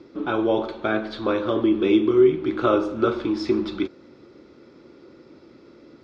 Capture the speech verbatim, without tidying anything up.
I walked back to my home in Maybury because nothing seemed to be